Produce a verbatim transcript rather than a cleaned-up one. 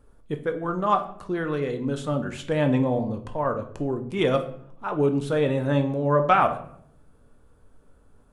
If it were not clearly a misunderstanding on the part of poor Giff, I wouldn't say anything more about it.